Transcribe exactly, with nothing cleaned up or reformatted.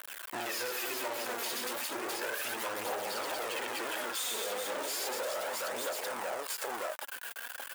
infiniment, infiniment, infiniment,